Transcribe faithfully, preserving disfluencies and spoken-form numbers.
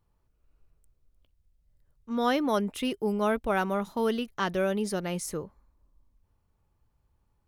মই মন্ত্ৰী ওঙৰ পৰামৰ্শৱলীক আদৰণি জনাইছো।